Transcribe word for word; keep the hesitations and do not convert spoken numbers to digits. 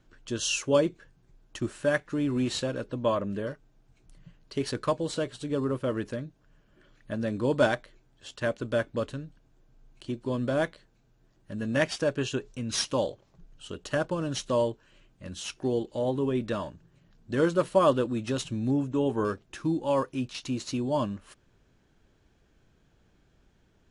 Just swipe to factory reset at the bottom there. Takes a couple seconds to get rid of everything. And then go back. Just tap the back button. Keep going back. And the next step is to install. So tap on install and scroll all the way down. There's the file that we just moved over to our H T C One.